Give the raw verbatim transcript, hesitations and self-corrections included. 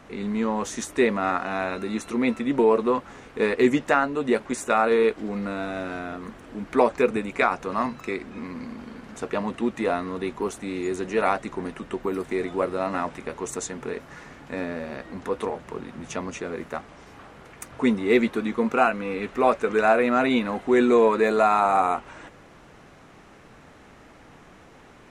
il mio sistema eh, degli strumenti di bordo, eh, evitando di acquistare un, uh, un plotter dedicato, no? Che mh, sappiamo tutti hanno dei costi esagerati, come tutto quello che riguarda la nautica costa sempre eh, un po' troppo, diciamoci la verità. Quindi evito di comprarmi il plotter della Raymarine o quello della